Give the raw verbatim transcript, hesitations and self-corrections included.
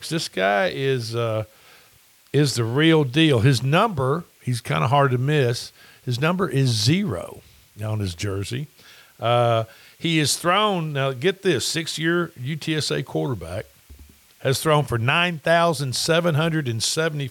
This guy is uh, is the real deal. His number, he's kind of hard to miss. His number is zero on his jersey. Uh, he is thrown, now get this, six-year U T S A quarterback, has thrown for nine thousand seven hundred seventy